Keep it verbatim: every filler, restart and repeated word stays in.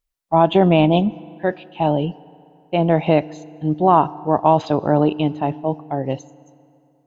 Roger Manning, Kirk Kelly, Sander Hicks, and Block were also early anti-folk artists.